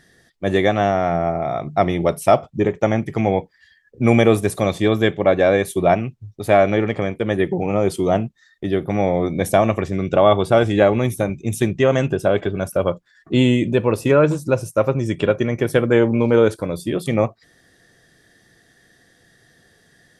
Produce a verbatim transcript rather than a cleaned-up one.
Me llegan a, a mi WhatsApp directamente como números desconocidos de por allá de Sudán. O sea, no irónicamente me llegó uno de Sudán y yo como me estaban ofreciendo un trabajo, ¿sabes? Y ya uno instan- instintivamente sabe que es una estafa. Y de por sí a veces las estafas ni siquiera tienen que ser de un número desconocido, sino